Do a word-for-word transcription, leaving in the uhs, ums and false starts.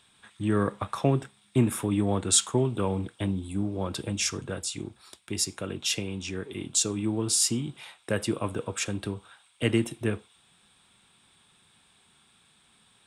your account info, you want to scroll down and you want to ensure that you basically change your age. So you will see that you have the option to edit the